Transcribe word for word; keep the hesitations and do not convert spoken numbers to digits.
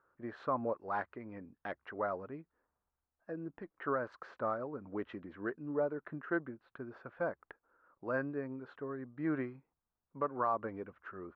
It is somewhat lacking in actuality, and the picturesque style in which it is written rather contributes to this effect, lending the story beauty, but robbing it of truth.